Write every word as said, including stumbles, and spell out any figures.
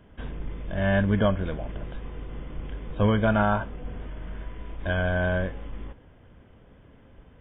and we don't really want that. So we're gonna uh,